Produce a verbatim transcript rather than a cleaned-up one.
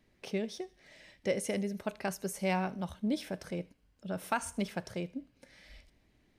Kirche. Der ist ja in diesem Podcast bisher noch nicht vertreten oder fast nicht vertreten.